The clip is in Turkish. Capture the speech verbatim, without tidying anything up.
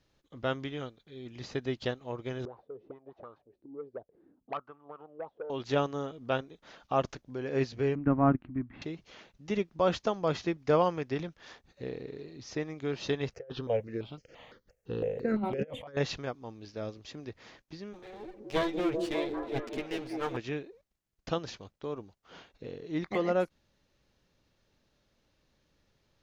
Ben biliyorsun e, lisedeyken organizasyon şeyinde çalışmıştım. O yüzden adımların nasıl olacağını ben artık böyle ezberimde var gibi bir şey. Direkt baştan başlayıp devam edelim. E, senin görüşlerine ihtiyacım var biliyorsun. E, Tamam. Görev paylaşımı yapmamız lazım. Şimdi bizim gel gör ki etkinliğimizin amacı tanışmak, doğru mu? E, ilk Evet. olarak